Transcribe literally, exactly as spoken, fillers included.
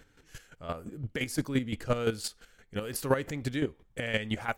uh, basically because, you know, it's the right thing to do, and you have